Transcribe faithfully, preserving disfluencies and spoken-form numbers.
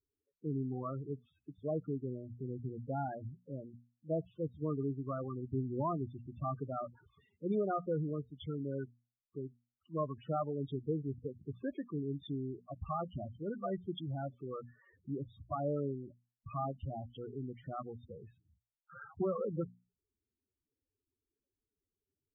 anymore. It's it's likely gonna gonna, gonna die, and that's that's one of the reasons why I wanted to bring you on, is just to talk about anyone out there who wants to turn their their love of travel into a business, but specifically into a podcast. What advice would you have for the aspiring podcaster in the travel space? Well, the